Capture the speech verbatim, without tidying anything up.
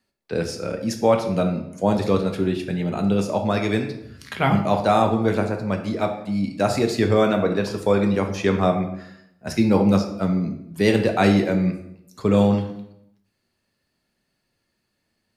des äh, E-Sports und dann freuen sich Leute natürlich, wenn jemand anderes auch mal gewinnt. Klar. Und auch da holen wir vielleicht mal die ab, die das jetzt hier hören, aber die letzte Folge nicht auf dem Schirm haben. Es ging darum, dass ähm, während der I E M Cologne